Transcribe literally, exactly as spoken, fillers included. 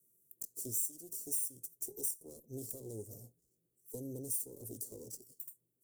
He ceded his seat to Iskra Mikhailova, then Minister of Ecology.